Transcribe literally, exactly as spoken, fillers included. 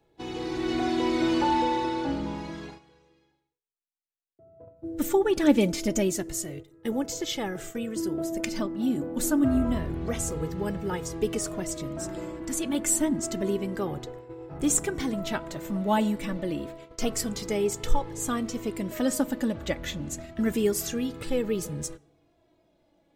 Before we dive into today's episode, I wanted to share a free resource that could help you or someone you know wrestle with one of life's biggest questions. Does it make sense to believe in God? This compelling chapter from Why You Can Believe takes on today's top scientific and philosophical objections and reveals three clear reasons